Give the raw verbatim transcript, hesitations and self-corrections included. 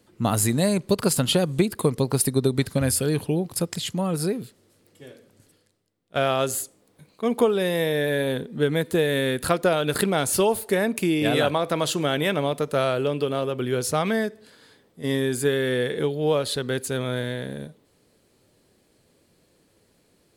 מאזיני פודקאסט אנשי הביטקוין, פודקאסט איגוד הביטקוין הישראלי, יוכלו קצת לשמוע על זיו. כן. אז קודם כל, באמת, התחלת, נתחיל מהסוף, כן? כי יאללה. אמרת משהו מעניין, אמרת את הלונדון אר דאבליו אס Summit, זה אירוע שבעצם